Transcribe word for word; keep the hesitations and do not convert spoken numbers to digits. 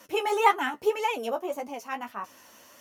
พี่ไม่เรียกนะพี่ไม่เรียกอย่างนี้ว่า presentation นะคะ